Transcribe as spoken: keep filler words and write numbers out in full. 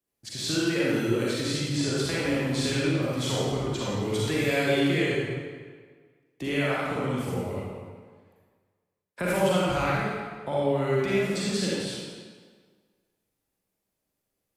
Jeg skal sidde dernede, og jeg skal sige, at de sidder tre mænd i en celle, og de sover på et betongulv. Så det er ikke... Det er ret kummerligt forhold. Han får så en pakke, og øh, det er for tilsendt.